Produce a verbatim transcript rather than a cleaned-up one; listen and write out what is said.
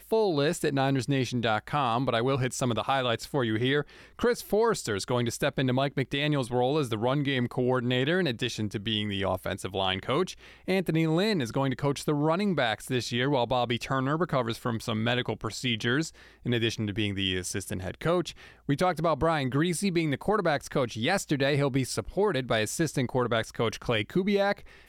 full list at Niners Nation dot com, but I will hit some of the highlights for you here. Chris Forrester is going to step into Mike McDaniel's role as the run game coordinator in addition to being the offensive line coach. Anthony Lynn is going to coach the running backs this year while Bobby Turner recovers from some medical procedures in addition to being the assistant head coach. We talked about Brian Griese being the quarterback's coach yesterday. He'll be supported by assistant quarterback's coach Clay Kubiak.